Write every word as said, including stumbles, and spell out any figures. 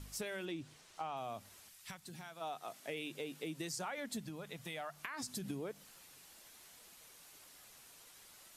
necessarily uh, have to have a, a, a, a desire to do it. If they are asked to do it,